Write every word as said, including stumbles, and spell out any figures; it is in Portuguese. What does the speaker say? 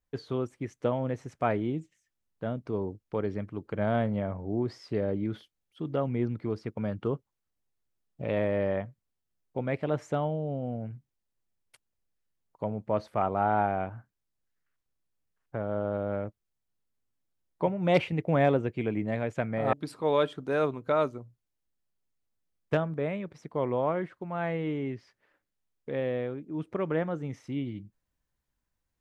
pessoas que estão nesses países, tanto, por exemplo, Ucrânia, Rússia e o Sudão mesmo que você comentou, é, como é que elas são, como posso falar, como mexe com elas aquilo ali, né? Essa Ah, me- psicológico dela, no caso? também o psicológico, mas é, os problemas em si.